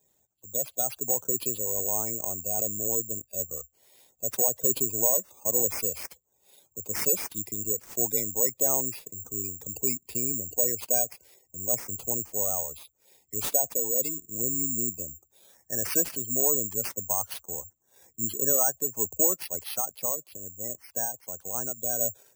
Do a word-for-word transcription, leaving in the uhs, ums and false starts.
The best basketball coaches are relying on data more than ever. That's why coaches love Hudl Assist. With Assist, you can get full game breakdowns, including complete team and player stats, in less than twenty-four hours. Your stats are ready when you need them. And Assist is more than just the box score. Use interactive reports like shot charts and advanced stats like lineup data